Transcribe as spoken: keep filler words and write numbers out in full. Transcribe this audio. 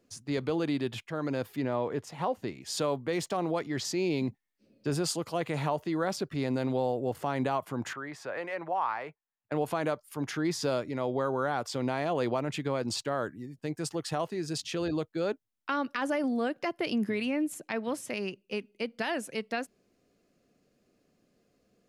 the ability to determine if, you know, it's healthy. So based on what you're seeing, does this look like a healthy recipe? And then we'll we'll find out from Teresa and, and why. And we'll find out from Teresa, you know, where we're at. So Nayeli, why don't you go ahead and start? You think this looks healthy? Does this chili look good? Um, as I looked at the ingredients, I will say it it does. It does.